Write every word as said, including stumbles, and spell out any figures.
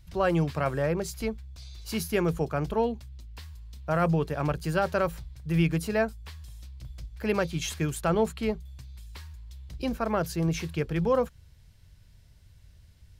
в плане управляемости, системы фо контрол, работы амортизаторов, двигателя, климатической установки, информации на щитке приборов,